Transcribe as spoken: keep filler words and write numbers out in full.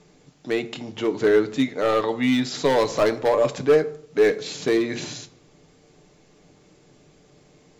making jokes and everything. Uh, we saw a signboard after that that says